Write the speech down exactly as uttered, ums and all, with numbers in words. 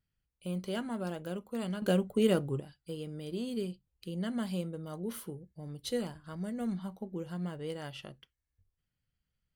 Ente y'amabara garikwera n'agarikwiragura eyemereire eine amahembe magufu, omukira hamwe n'omuhaka oguriho amabeere ashatu.